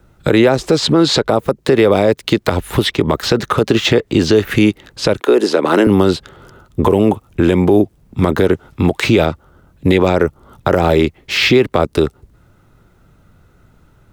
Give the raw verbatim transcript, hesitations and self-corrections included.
ریاستس منٛز ثقافت تہٕ رٮ۪وایت کہِ تحفظ کہِ مقصد خٲطرٕ چھےٚ اضٲفی سرکٲرۍ زبانن منٛز گُرُنٛگ، لِمبُو، مگر، مُکھیا، نیوار، رائے، شیرپا تہٕ